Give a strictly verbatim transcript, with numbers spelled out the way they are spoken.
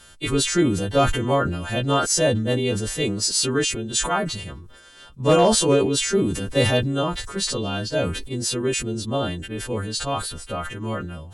It was true that Doctor Martineau had not said many of the things Sir Richmond described to him, but also it was true that they had not crystallized out in Sir Richmond's mind before his talks with Doctor Martineau.